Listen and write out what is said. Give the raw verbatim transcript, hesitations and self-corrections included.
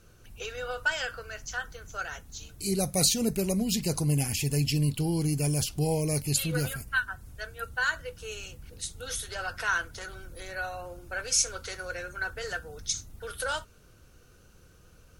E mio papà era commerciante in foraggi. E la passione per la musica come nasce? Dai genitori, dalla scuola, che sì, studia? Da mio, padre, da mio padre che lui studiava canto, era un, era un bravissimo tenore, aveva una bella voce. Purtroppo